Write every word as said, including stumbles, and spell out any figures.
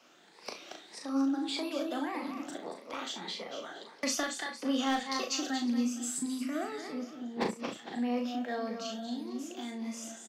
So I'm going to show you what they're wearing. It's like a little fashion show. First up, we have Kit. She's wearing these sneakers with these American Girl jeans and this